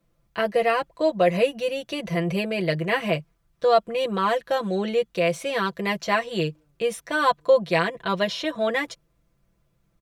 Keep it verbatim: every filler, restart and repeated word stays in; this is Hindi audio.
अगर आपको बढ़ईगिरी के धंधे में लगना है, तो अपने माल का मूल्य कैसे आंकना चाहिए, इसका आपको ज्ञान अवश्य होना चाहिए।